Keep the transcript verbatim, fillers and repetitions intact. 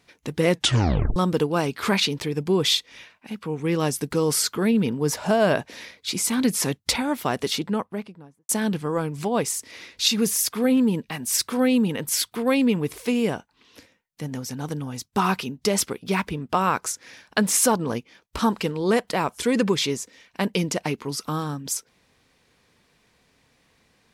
The bear lumbered away, crashing through the bush. April realised the girl screaming was her. She sounded so terrified that she'd not recognised the sound of her own voice. She was screaming and screaming and screaming with fear. Then there was another noise, barking, desperate, yapping barks, and suddenly Pumpkin leapt out through the bushes and into April's arms.